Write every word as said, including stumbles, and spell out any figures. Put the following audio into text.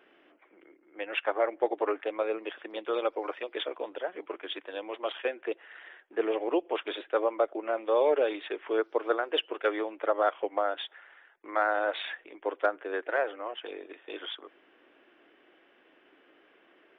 menoscabar un poco por el tema del envejecimiento de la población, que es al contrario, porque si tenemos más gente de los grupos que se estaban vacunando ahora y se fue por delante es porque había un trabajo más más importante detrás, ¿no? Es decir,